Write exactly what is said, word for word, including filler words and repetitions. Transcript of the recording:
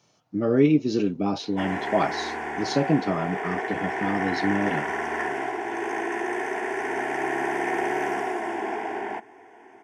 Marie visited Barcelona twice, the second time after her father's murder.